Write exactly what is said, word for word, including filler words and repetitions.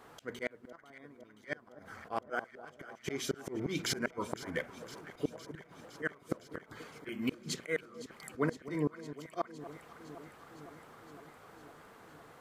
mechanic, not by any means am I. Uh, but I, I chased it for weeks and never find it. It needs air. When it's getting up,